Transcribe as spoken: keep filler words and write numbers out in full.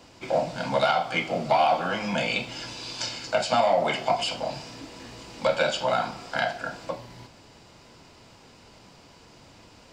and without people bothering me. That's not always possible, but that's what I'm after.